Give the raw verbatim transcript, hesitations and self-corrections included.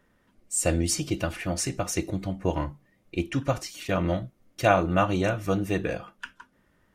Sa musique est influencée par ses contemporains, et tout particulièrement Carl Maria von Weber.